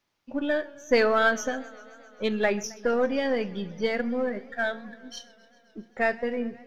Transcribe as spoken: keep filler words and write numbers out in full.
La película se basa en la historia de Guillermo de Cambridge y Catherine